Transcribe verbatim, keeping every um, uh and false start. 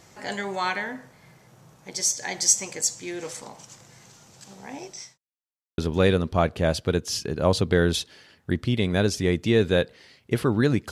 underwater. I just I just think it's beautiful. All right. As of late on the podcast, but it's it also bears repeating. That is the idea that if we're really